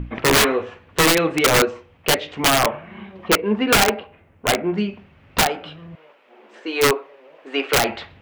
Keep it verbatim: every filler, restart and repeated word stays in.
Fails, fails yells. Catch you tomorrow. Hitting the like, writing the like. See you, the flight.